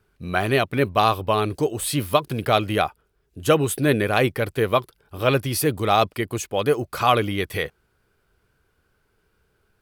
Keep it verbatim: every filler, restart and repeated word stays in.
میں نے اپنے باغبان کو اسی وقت نکال دیا جب اس نے نرائی کرتے وقت غلطی سے گلاب کے کچھ پودے اکھاڑ لیے تھے۔